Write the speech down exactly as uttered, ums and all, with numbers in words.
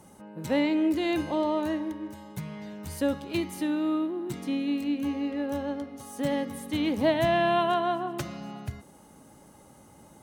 wegen dem euch sog ich zu dir, setz die her.